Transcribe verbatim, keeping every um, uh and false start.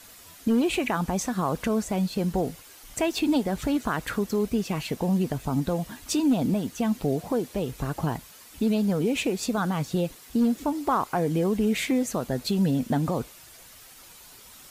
纽约市长白思豪周三宣布，灾区内的非法出租地下室公寓的房东今年内将不会被罚款，因为纽约市希望那些因风暴而流离失所的居民能够